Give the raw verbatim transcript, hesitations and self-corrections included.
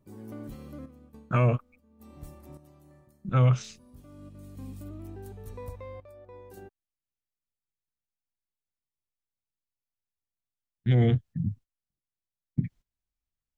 اه. اه. مم.